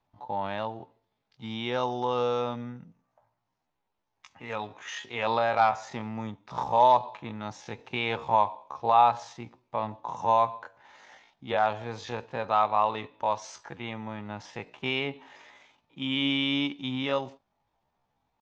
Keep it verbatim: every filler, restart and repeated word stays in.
com ele e ele, ele, ele era assim muito rock e não sei o quê, rock clássico, punk rock, e às vezes até dava ali para o screamo e não sei o quê, e, e ele